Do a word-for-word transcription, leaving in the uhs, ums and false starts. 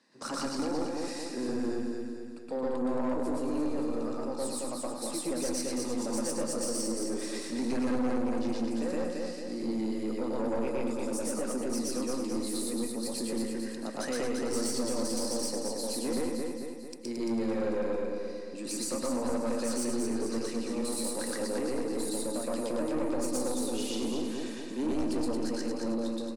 Pratiquement, euh, on doit ouvrir un compte sur Parcoursup, inscrire son master, ça c'est légalement obligé de faire, et on doit ouvrir un master de décision qui se soumet pour postuler. Après, les décisions sont postulées, et je ne sais pas comment on va faire si les autres régions sont présentées, ne sont pas actuellement en place chez nous, mais ils ont très très bonne note.